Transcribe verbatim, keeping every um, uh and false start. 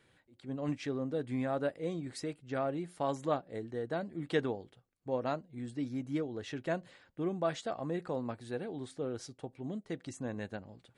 iki bin on üç yılında dünyada en yüksek cari fazla elde eden ülkede oldu. Bu oran yüzde yediye ulaşırken durum başta Amerika olmak üzere uluslararası toplumun tepkisine neden oldu.